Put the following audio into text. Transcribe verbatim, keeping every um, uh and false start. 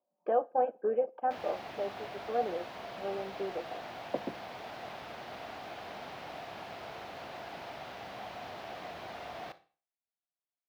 Still Point Buddhist Temple traces its lineage to Korean Buddhism.